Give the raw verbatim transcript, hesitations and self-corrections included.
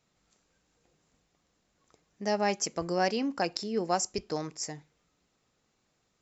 давайте поговорим какие у вас питомцы